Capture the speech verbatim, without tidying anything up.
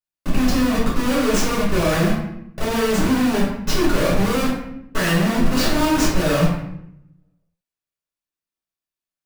Continue clear the side door. There is even a tickle.